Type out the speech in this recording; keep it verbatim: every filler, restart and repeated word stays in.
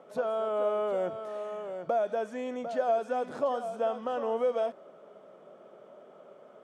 بعد از اینی که ازت خواستم منو ببخش.